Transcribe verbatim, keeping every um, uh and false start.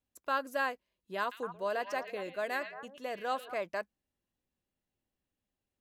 वचपाक जाय ह्या फुटबॉलाच्या खेळगड्यांक इतले रफ खेळटात